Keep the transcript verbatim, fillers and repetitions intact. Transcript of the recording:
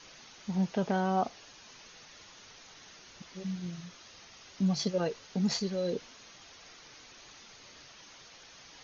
本当だ。うん。面白い。面白い。